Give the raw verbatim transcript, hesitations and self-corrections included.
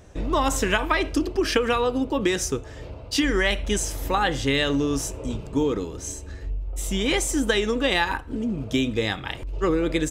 Nossa, já vai tudo pro chão já logo no começo. T-Rex, Flagelos e Goros. Se esses daí não ganhar, ninguém ganha mais. O problema é que eles